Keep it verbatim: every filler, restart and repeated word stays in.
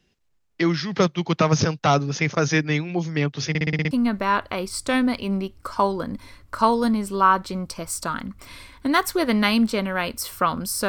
Eu juro pra tu que eu tava sentado sem fazer nenhum movimento. Sem... Talking about a stoma in the colon. Colon is large intestine. And that's where the name generates from. So